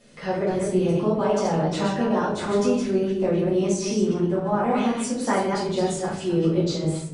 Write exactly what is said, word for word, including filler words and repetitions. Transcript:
Covered his vehicle by tow truck about twenty-three thirty B S T when the water had subsided to just a few inches.